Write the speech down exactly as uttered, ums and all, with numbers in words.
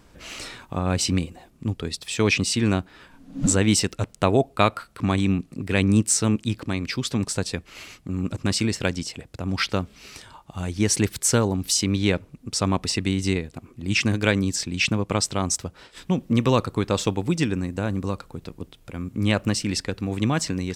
э, семейное. Ну, то есть все очень сильно зависит от того, как к моим границам и к моим чувствам, кстати, относились родители. Потому что если в целом в семье сама по себе идея там, личных границ, личного пространства, ну, не была какой-то особо выделенной, да, не была какой-то, вот прям не относились к этому внимательно,